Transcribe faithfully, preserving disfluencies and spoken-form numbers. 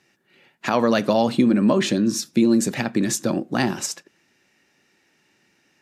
However, like all human emotions, feelings of happiness don't last.